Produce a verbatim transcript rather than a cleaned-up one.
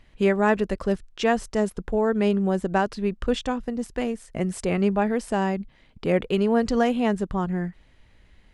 He arrived at the cliff just as the poor maiden was about to be pushed off into space, and standing by her side, dared anyone to lay hands upon her.